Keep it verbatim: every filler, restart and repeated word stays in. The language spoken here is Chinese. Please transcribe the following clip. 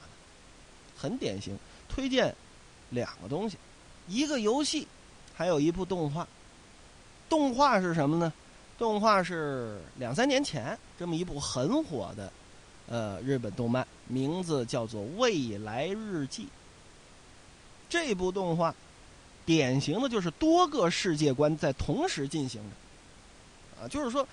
很典型。推荐两个东西，一个游戏，还有一部动画。动画是什么呢？动画是两三年前这么一部很火的呃日本动漫，名字叫做《未来日记》。这部动画典型的就是多个世界观在同时进行着，啊，就是说